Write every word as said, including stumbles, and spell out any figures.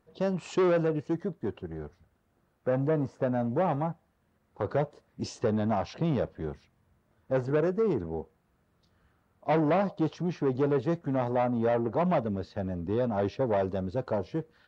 söveleri söküp götürüyor. Benden istenen bu ama fakat isteneni aşkın yapıyor. Ezbere değil bu. Allah geçmiş ve gelecek günahlarını yarlıgamadı mı senin diyen Ayşe validemize karşı